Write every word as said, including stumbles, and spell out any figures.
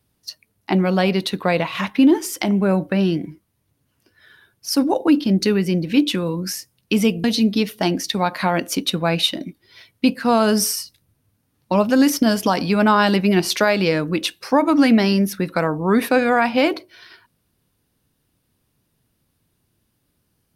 and related to greater happiness and well-being. So what we can do as individuals is acknowledge and give thanks to our current situation, because all of the listeners like you and I are living in Australia, which probably means we've got a roof over our head,